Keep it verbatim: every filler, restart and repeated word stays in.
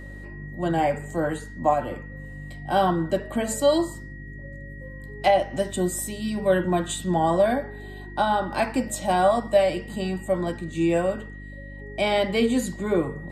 when I first bought it. Um, the crystals at, that you'll see were much smaller. Um, I could tell that it came from like a geode, and they just grew.